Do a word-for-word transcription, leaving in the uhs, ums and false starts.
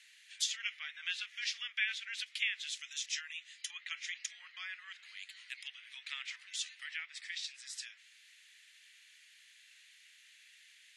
certified them as official ambassadors of Kansas for this journey to a country torn by an earthquake and political controversy. Our job as Christians is to